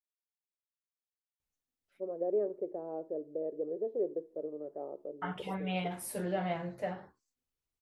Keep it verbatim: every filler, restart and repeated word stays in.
O magari anche case, alberghi. A me piacerebbe stare in una casa lì, Anche a me, assolutamente.